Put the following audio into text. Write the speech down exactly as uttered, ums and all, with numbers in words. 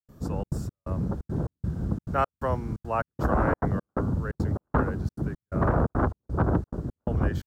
results. Um, not from lack of trying or racing hard. I just think uh, culmination